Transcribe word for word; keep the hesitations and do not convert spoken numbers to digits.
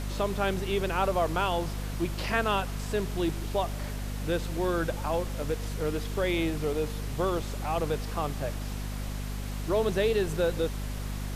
sometimes even out of our mouths, we cannot simply pluck this word out of its, or this phrase or this verse out of its context. Romans eight is the, the